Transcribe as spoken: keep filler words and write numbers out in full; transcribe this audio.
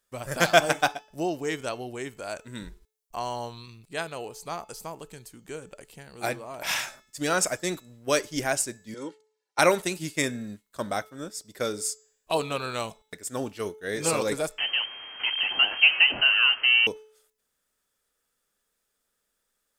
about that. Like, we'll waive that. We'll waive that. Mm-hmm. Um, yeah, no, it's not. It's not looking too good. I can't really I, lie. To be honest, I think what he has to do. I don't think he can come back from this because. Oh no no no! Like it's no joke, right? No, so no, like that's.